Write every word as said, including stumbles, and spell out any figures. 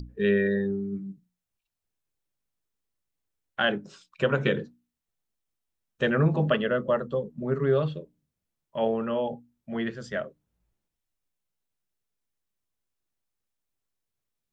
Eh, a ver, ¿qué prefieres? ¿Tener un compañero de cuarto muy ruidoso o uno muy desaseado?